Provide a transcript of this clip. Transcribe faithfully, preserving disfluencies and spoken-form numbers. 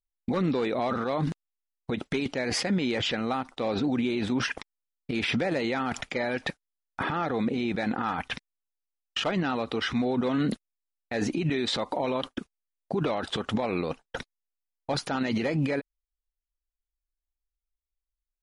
Gondolj arra, hogy Péter személyesen látta az Úr Jézust, és vele járt kelt három éven át. Sajnálatos módon ez időszak alatt kudarcot vallott. Aztán egy reggel